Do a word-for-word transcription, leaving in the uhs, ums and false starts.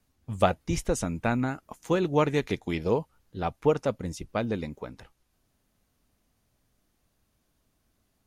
Batista Santana fue el guardia que cuidó la puerta principal del encuentro.